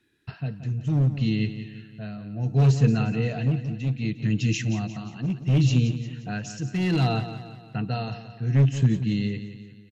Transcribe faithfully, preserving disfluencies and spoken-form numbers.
junju ki mogo senare ani puji ki twenje shwa ta ani deji Spain la tanda ryutsu ki